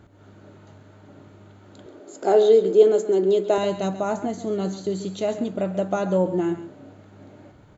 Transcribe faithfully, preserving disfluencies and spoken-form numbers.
Скажи, где нас нагнетает опасность, у нас все сейчас неправдоподобно.